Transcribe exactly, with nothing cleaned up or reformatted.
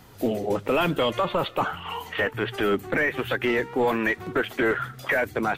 kuuluu, että lämpö on tasasta. Se pystyy reissussakin, kun on, niin pystyy käyttämään